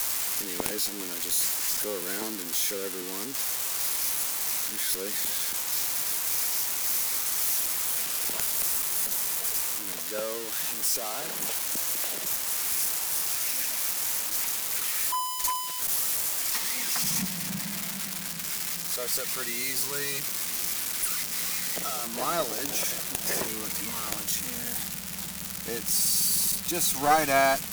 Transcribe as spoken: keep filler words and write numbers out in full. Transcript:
Anyways, I'm going to just go around and show everyone. Actually, I'm going to go inside. Starts up pretty easily. Uh, mileage, let's see what the mileage here. It's just right at